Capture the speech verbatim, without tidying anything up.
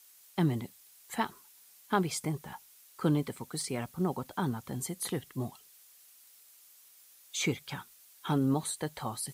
En minut, fem. Han visste inte, kunde inte fokusera på något annat än sitt slutmål. Kyrkan. Han måste ta sig